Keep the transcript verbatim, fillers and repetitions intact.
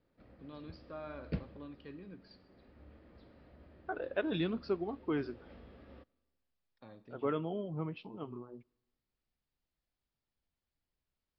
No anúncio tá, tá falando que é Linux? Cara, era Linux alguma coisa. Ah, entendi. Agora eu não realmente não lembro, mas.